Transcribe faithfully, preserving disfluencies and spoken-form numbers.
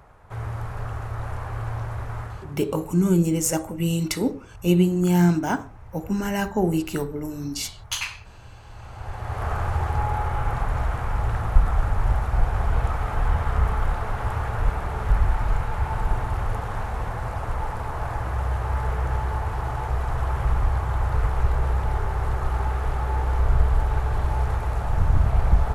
okunoonyereza ku bintu ebinnyamba okumalako wiiki obulungi.